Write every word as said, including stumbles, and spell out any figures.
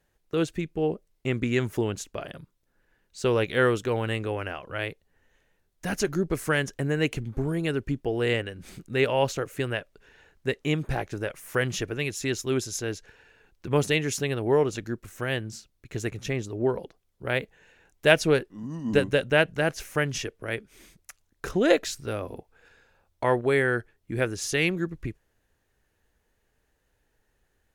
those people and be influenced by them. So like arrows going in, going out, right? That's a group of friends, and then they can bring other people in, and they all start feeling that the impact of that friendship. I think it's C S Lewis that says the most dangerous thing in the world is a group of friends because they can change the world, right? That's what that that that that's friendship, right? Cliques, though, are where you have the same group of people